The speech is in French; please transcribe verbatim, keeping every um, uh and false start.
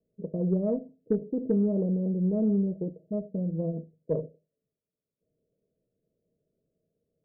Royal pour soutenir l'amendement numéro trois cent vingt-sept.